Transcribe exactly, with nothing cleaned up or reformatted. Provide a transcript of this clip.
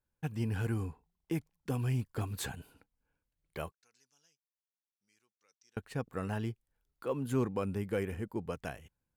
दिनहरू एकदमै कम छन्। डाक्टरले मलाई मेरो प्रतिरक्षा प्रणाली कमजोर बन्दै गइरहेको बताए।